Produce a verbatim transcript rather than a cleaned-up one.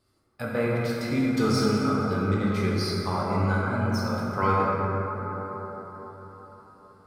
About two dozen of the miniatures are in the hands of private